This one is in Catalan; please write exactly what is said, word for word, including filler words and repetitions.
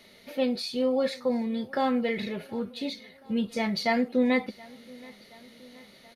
Defensiu es comunica amb els refugis mitjançant una trinxera.